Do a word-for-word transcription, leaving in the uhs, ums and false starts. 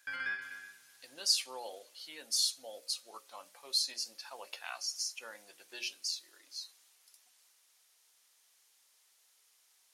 In this role, he and Smoltz worked on postseason telecasts during the Division Series.